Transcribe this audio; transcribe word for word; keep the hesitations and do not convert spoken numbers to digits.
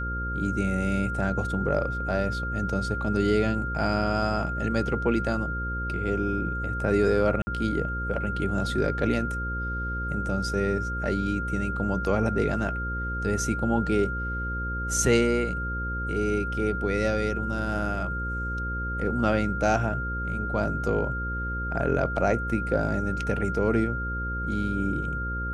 y tiene, están acostumbrados a eso. Entonces cuando llegan a el Metropolitano, que es el estadio de Barranquilla, Barranquilla es una ciudad caliente, entonces allí tienen como todas las de ganar. Entonces sí, como que sé eh, que puede haber una, una ventaja en cuanto a la práctica en el territorio y